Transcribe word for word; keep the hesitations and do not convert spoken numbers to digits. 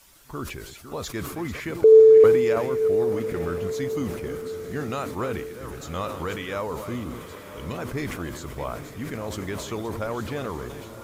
Purchase plus get free shipping. Ready Hour four-week emergency food kits. You're not ready if it's not Ready Hour Foods. At My Patriot Supply, you can also get solar power generators,